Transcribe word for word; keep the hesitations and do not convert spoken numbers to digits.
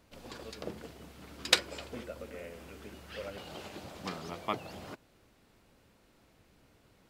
Malakat.